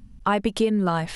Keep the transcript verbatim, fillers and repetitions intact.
I begin life.